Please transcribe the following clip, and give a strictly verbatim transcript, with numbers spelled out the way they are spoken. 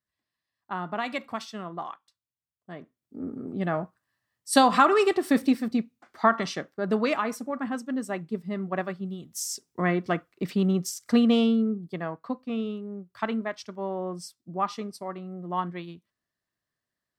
Uh, but I get questioned a lot. Like, you know, so how do we get to fifty-fifty partnership? The way I support my husband is I give him whatever he needs, right? Like if he needs cleaning, you know, cooking, cutting vegetables, washing, sorting, laundry,